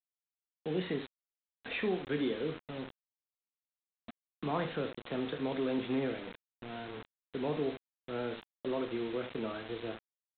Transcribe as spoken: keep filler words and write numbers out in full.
Well, this is a short video of my first attempt at model engineering. Um, the model, as a lot of you will recognise, is a